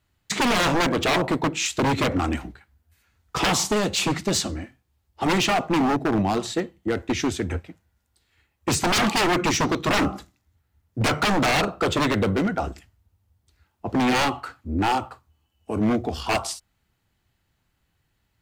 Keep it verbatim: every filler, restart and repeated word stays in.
इसके लिए हमें बचाव के कुछ तरीके अपनाने होंगे। खांसते या छींकते समय हमेशा अपने मुंह को रुमाल से या टिश्यू से ढकें। इस्तेमाल किए हुए टिश्यू को तुरंत ढक्कनदार कचरे के डब्बे में डाल दें। अपनी आंख, नाक और मुंह को हाथ